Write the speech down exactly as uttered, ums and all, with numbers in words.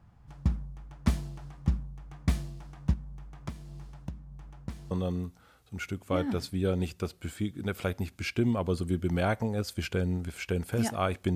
Sondern so ein Stück weit, ja. dass wir nicht das Befehl, vielleicht nicht bestimmen, aber so wir bemerken es, wir stellen, wir stellen fest, ja. ah, ich bin